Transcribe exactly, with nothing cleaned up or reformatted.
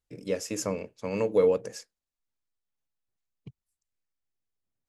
y así son, son unos huevotes.